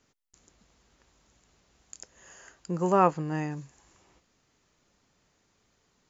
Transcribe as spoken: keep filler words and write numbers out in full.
главное